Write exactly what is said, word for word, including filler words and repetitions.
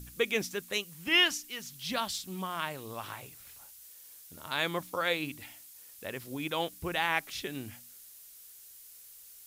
begins to think, this is just my life. And I'm afraid that if we don't put action